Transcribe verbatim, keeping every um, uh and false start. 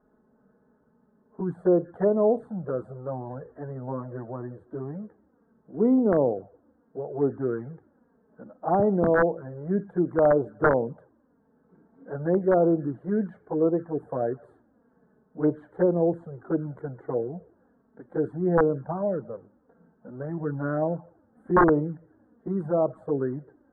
who said Ken Olsen doesn't know any longer what he's doing. We know what we're doing, and I know, and you two guys don't. And they got into huge political fights, which Ken Olsen couldn't control because he had empowered them. And they were now feeling he's obsolete,